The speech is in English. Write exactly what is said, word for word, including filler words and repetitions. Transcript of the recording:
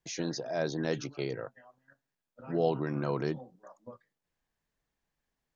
as an educator, Waldron noted.